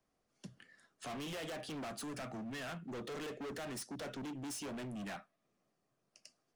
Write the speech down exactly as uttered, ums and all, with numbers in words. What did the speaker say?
Familia jakin batzuetako umeak gotorlekuetan ezkutaturik bizi omen dira.